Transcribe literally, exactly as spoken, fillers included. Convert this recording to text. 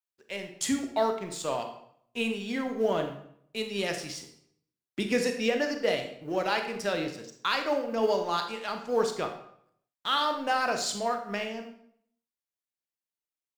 and to Arkansas in year one in the S E C. Because at the end of the day, what I can tell you is this. I don't know a lot. I'm Forrest Gump. I'm not a smart man,